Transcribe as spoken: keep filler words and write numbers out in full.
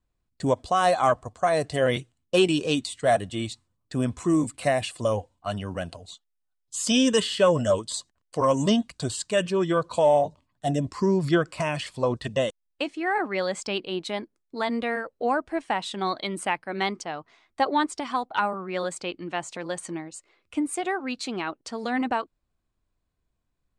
to apply our proprietary eighty-eight strategies to improve cash flow on your rentals. See the show notes for a link to schedule your call and improve your cash flow today. If you're a real estate agent, lender, or professional in Sacramento that wants to help our real estate investor listeners, consider reaching out to learn about